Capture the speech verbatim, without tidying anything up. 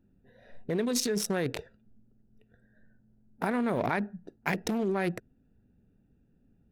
And it was just like, I don't know. I I don't like